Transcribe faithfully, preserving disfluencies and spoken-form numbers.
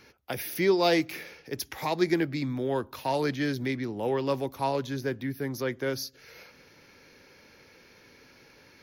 I feel like it's probably going to be more colleges, maybe lower level colleges that do things like this.